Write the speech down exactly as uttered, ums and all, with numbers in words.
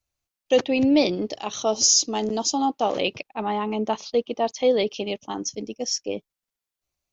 Rydw i'n mynd achos mae'n noson Nadolig a mae angen dathlu gyda'r teulu cyn i'r plant fynd i gysgu.